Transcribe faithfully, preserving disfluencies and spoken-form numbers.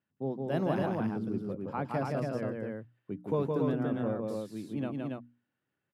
Well, well then, then what happens? happens we put podcasts out there, we quote them in our books, we, you know, you know,